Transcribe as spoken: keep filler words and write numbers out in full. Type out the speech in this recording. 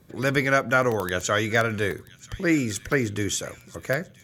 living it up dot org. That's all you got to do. Please, please do so, okay?